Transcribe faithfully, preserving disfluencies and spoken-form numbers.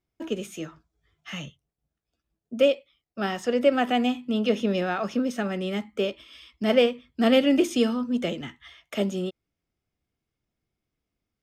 わけですよ。はい。で、まあ、それでまたね、人魚姫はお姫様になって、なれ、なれるんですよ、みたいな感じに